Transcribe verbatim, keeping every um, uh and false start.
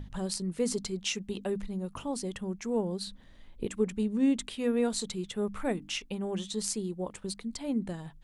The person visited should be opening a closet or drawers. It would be rude curiosity to approach in order to see what was contained there.